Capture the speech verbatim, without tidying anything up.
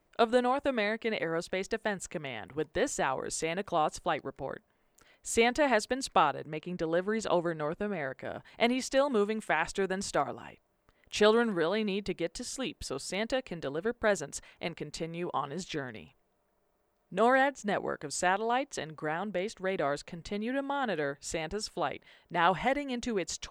of the North American Aerospace Defense Command with this hour's Santa Claus Flight Report. Santa has been spotted making deliveries over North America, and he's still moving faster than Starlight. Children really need to get to sleep so Santa can deliver presents and continue on his journey. NORAD's network of satellites and ground-based radars continue to monitor Santa's flight, now heading into its